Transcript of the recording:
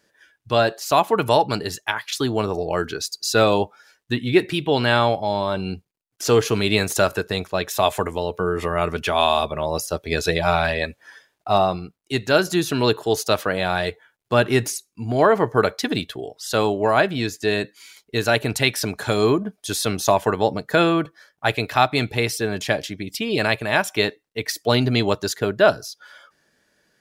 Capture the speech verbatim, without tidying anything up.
but software development is actually one of the largest. So the, you get people now on social media and stuff that think like software developers are out of a job and all this stuff because A I, and um, it does do some really cool stuff for A I, but it's more of a productivity tool. So where I've used it is I can take some code, just some software development code, I can copy and paste it in a ChatGPT, and I can ask it, explain to me what this code does.